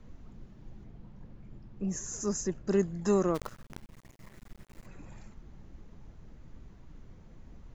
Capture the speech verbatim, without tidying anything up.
Иисус и придурок.